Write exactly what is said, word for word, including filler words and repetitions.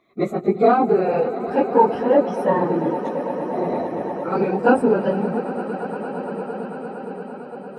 Mais ça fait quelque chose de très concret, puis ça... En même temps, ça m'a donné beaucoup